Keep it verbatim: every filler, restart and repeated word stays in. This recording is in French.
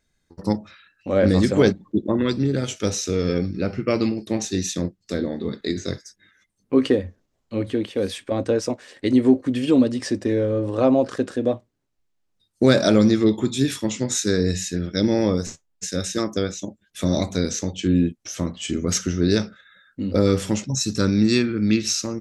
Attends. Ouais, Mais du coup, ouais, forcément. depuis un an et demi, là, je passe euh, la plupart de mon temps, c'est ici en Thaïlande, ouais, exact. Ok, ok, ok, ouais, super intéressant. Et niveau coût de vie, on m'a dit que c'était euh, vraiment très très bas. Ouais, alors niveau coût de vie, franchement, c'est c'est vraiment euh, c'est assez intéressant. Enfin, intéressant, tu, enfin, tu vois ce que je veux dire. Hmm. Euh, franchement, si tu as mille,